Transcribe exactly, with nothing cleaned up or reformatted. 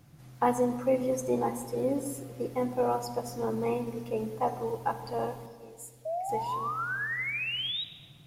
As in previous dynasties, the emperor's personal name became taboo after his accession.